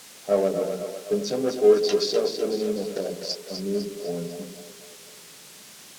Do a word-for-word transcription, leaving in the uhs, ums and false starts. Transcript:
However, been some reports of self-limiting effects on newborn